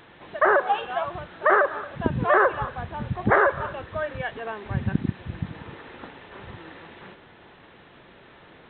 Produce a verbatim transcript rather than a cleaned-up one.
Koiria ja lampaita.